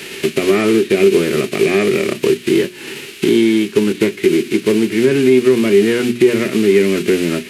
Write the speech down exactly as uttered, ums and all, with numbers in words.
Faltaba algo, ese algo era la palabra, la poesía, y comencé a escribir. Y por mi primer libro, Marinero en Tierra, me dieron el premio nacional.